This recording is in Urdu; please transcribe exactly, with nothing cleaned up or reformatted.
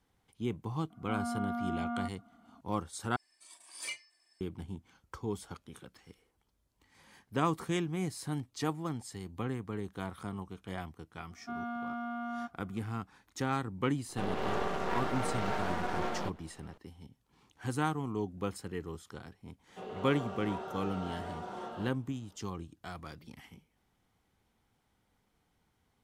یہ بہت بڑا صنعتی علاقہ ہے اور سرا نہیں ٹھوس حقیقت ہے۔ داؤد خیل میں سن چون سے بڑے بڑے کارخانوں کے قیام کا کام شروع ہوا۔ اب یہاں چار بڑی صنعتیں اور ان سے متعلق چھوٹی صنعتیں ہیں۔ ہزاروں لوگ برسر روزگار ہیں، بڑی بڑی کالونیاں ہیں، لمبی چوڑی آبادیاں ہیں۔